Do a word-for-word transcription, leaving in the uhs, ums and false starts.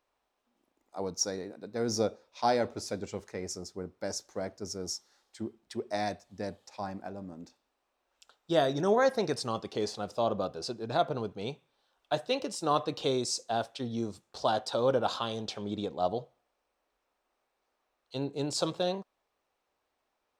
I would say there is a higher percentage of cases where best practice is to, to add that time element. Yeah, you know where I think it's not the case, and I've thought about this, it, it happened with me. I think it's not the case after you've plateaued at a high intermediate level in, in something.